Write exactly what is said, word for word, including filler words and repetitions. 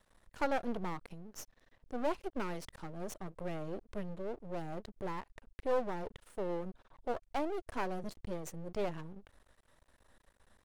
Colour and markings. The recognised colours are grey, brindle, red, black, pure white, fawn, or any colour that appears in the Deerhound.